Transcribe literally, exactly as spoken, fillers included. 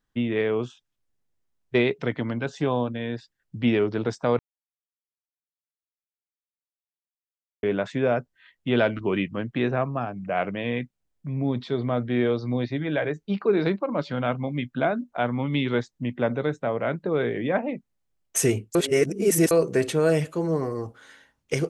videos de recomendaciones, videos del restaurante de la ciudad y el algoritmo empieza a mandarme muchos más videos muy similares y con esa información armo mi plan, armo mi, res- mi plan de restaurante o de viaje. Sí, eh, y de hecho, de hecho es como, es,